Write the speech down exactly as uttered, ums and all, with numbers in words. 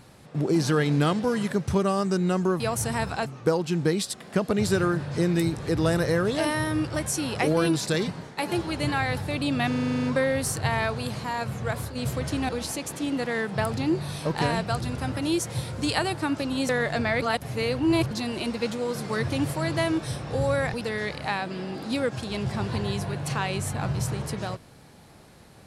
Is there a number you can put on the number of you also have a Belgian-based companies that are in the Atlanta area? Um, let's see. I or think, in the state? I think within our thirty members, uh, we have roughly fourteen or sixteen that are Belgian, okay. uh, Belgian companies. The other companies are American, like Belgian individuals working for them, or either um, European companies with ties, obviously, to Belgium.